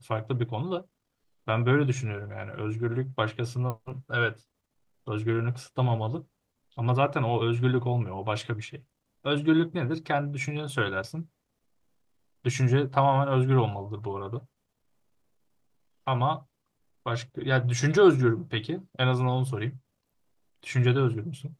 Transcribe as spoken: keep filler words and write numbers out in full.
farklı bir konu da. Ben böyle düşünüyorum yani. Özgürlük başkasının, evet, özgürlüğünü kısıtlamamalı. Ama zaten o özgürlük olmuyor. O başka bir şey. Özgürlük nedir? Kendi düşünceni söylersin. Düşünce tamamen özgür olmalıdır bu arada. Ama başka, ya düşünce özgür mü peki? En azından onu sorayım. Düşüncede özgür müsün?